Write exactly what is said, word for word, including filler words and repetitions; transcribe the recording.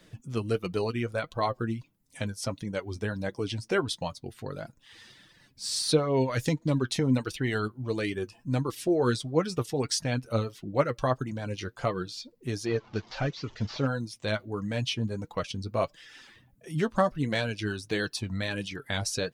the livability of that property and it's something that was their negligence, they're responsible for that. So I think number two and number three are related. Number four is, what is the full extent of what a property manager covers? Is it the types of concerns that were mentioned in the questions above? Your property manager is there to manage your asset